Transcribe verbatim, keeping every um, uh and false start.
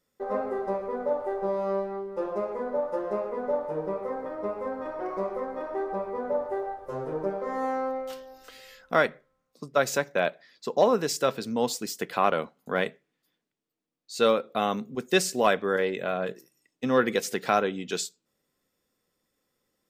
All right, let's dissect that. So all of this stuff is mostly staccato, right? So um, with this library, uh, in order to get staccato, you just